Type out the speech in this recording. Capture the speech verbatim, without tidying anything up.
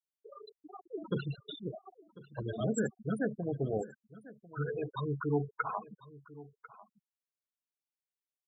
なぜ、なぜそもそも、なぜそもそもパンクロッカー、パンクロッカー。